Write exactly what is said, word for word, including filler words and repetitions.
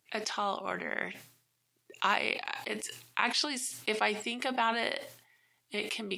a tall order. I, it's actually, if I think about it, it can be